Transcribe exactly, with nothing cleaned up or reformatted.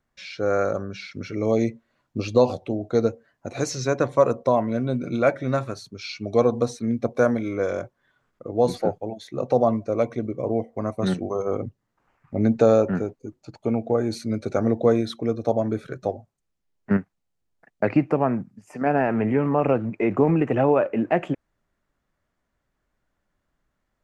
مش مش مش اللي هو إيه، مش ضغط وكده، هتحس ساعتها بفرق الطعم، لأن الأكل نَفَس مش مجرد بس إن أنت بتعمل وصفة بالضبط. وخلاص، لأ طبعًا أنت الأكل بيبقى روح ونَفَس إمم. و وإن أنت ت إمم. ت تتقنه كويس، إن أنت تعمله كويس، كل ده طبعًا بيفرق طبعًا. إمم. اكيد طبعا سمعنا مليون مره ج- جمله اللي هو الاكل